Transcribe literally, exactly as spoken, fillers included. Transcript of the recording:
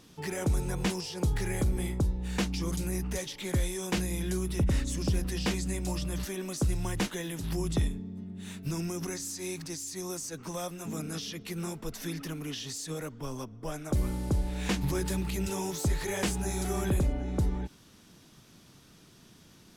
Грэммы, нам нужен Грэмми. Черные тачки, районы и люди. Сюжеты жизни, можно фильмы снимать в Голливуде. Но мы в России, где сила за главного. Наше кино под фильтром режиссера Балабанова. В этом кино у всех разные роли.